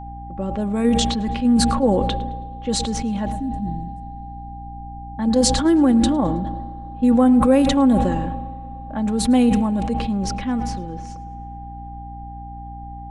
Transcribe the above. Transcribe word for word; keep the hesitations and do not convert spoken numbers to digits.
The brother rode to the king's court, just as he had sent him. And as time went on, he won great honor there, and was made one of the king's counselors.